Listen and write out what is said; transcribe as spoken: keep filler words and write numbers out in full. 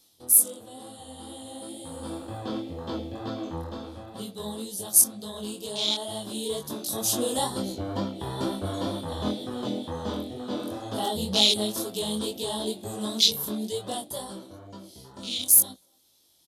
Les banlieusards sont dans les gares, à la Villette on tranche le lard. Paris by night regagne les gares, les boulangers font des bâtards.